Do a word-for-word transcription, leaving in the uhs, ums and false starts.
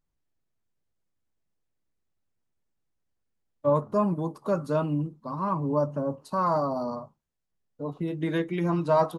गौतम बुद्ध का जन्म कहाँ हुआ था? अच्छा, तो फिर डायरेक्टली हम जा